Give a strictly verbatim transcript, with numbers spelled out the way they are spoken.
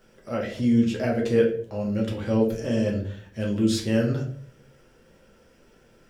a huge advocate on mental health and and loose skin.